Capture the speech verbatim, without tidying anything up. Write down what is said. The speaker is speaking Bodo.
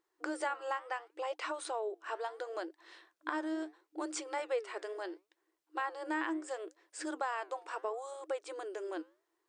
गोजाम लांदां लाइट हाउसाव हाबलांदोंमोन आरो उनथिं नायबाय थादोंमोन मानोना आंजों सोरबा दंफाबावो बायदि मोनदोंमोन।